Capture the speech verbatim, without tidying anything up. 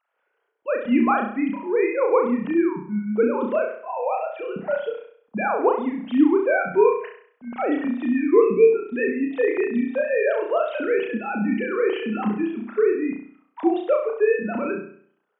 Like, you might be great at what you do, but it was like, oh wow, that's really impressive. Now what you do with that book, how you continue to grow the business, maybe you take it and you say, hey, that was last generation, I'm new generation, I'm gonna do some crazy cool stuff with it, and I'm gonna